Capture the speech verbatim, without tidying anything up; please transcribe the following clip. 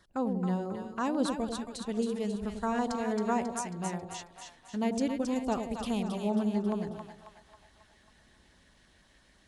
Oh no, I was brought up to believe in the proprietary rights in marriage, and I did what I thought became a womanly woman.